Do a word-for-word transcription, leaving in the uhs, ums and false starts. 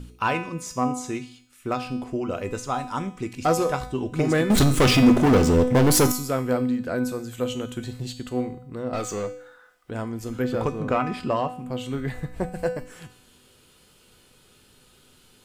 einundzwanzig Flaschen Cola. Ey, das war ein Anblick. Ich also, dachte, okay, Moment. Es gibt fünf verschiedene Cola-Sorten. Man muss dazu sagen, wir haben die einundzwanzig Flaschen natürlich nicht getrunken. Ne? Also, wir haben in so einem Becher... Wir konnten so gar nicht schlafen. Ein paar Schlücke.